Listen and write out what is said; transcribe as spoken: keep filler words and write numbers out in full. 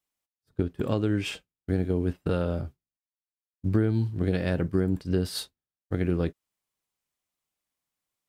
Let's go to others. We're going to go with uh, brim. We're going to add a brim to this. We're going to do like